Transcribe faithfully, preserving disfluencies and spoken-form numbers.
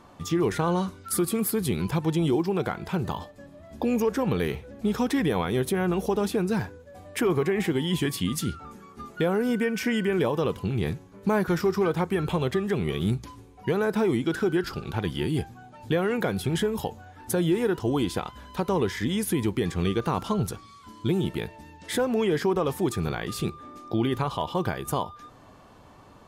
鸡肉沙拉。此情此景，他不禁由衷的感叹道：“工作这么累，你靠这点玩意儿竟然能活到现在，这可真是个医学奇迹。”两人一边吃一边聊到了童年。麦克说出了他变胖的真正原因，原来他有一个特别宠他的爷爷，两人感情深厚，在爷爷的投喂下，他到了十一岁就变成了一个大胖子。另一边，山姆也收到了父亲的来信，鼓励他好好改造。